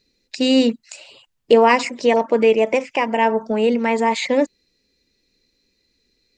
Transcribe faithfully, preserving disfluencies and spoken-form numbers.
que eu acho que ela poderia até ficar brava com ele, mas a chance